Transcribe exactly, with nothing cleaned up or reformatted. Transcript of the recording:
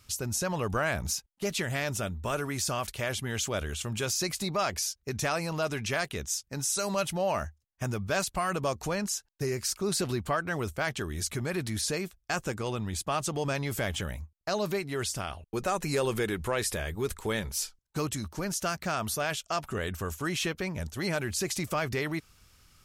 than similar brands. Get your hands on buttery soft cashmere sweaters from just sixty bucks, Italian leather jackets, and so much more. And the best part about Quince, they exclusively partner with factories committed to safe, ethical, and responsible manufacturing. Elevate your style without the elevated price tag with Quince. Go to quince.com slash upgrade for free shipping and three sixty-five day re-